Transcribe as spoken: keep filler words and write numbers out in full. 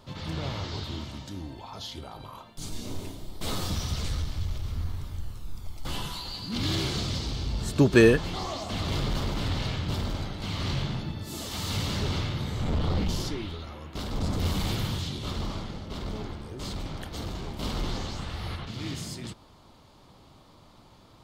What will you do, Hashirama? Stupid.